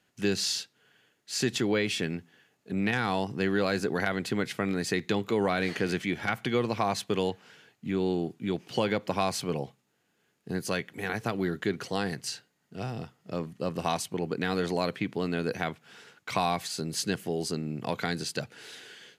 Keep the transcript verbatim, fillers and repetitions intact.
this situation. And now they realize that we're having too much fun, and they say, don't go riding, because if you have to go to the hospital, you'll you'll plug up the hospital. And it's like, man, I thought we were good clients uh, of, of the hospital, but now there's a lot of people in there that have coughs and sniffles and all kinds of stuff.